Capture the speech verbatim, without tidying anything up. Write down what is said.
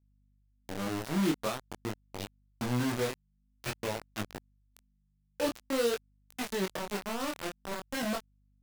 Vous ne voulez pas une nouvelle réforme. Autre sujet, en revanche,